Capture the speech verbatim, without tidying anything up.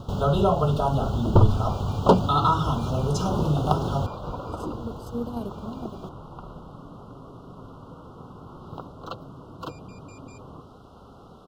เราได้ลองบริการอย่างดีเลยครับอาหารของเรารสชาติเป็นยังไงบ้างครับสู้ได้หรือเปล่า